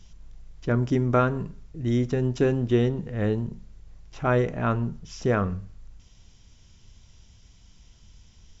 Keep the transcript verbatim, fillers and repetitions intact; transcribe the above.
Cheo Kim Ban, Lee Zhen Zhen Jane and Chia Ann Siang.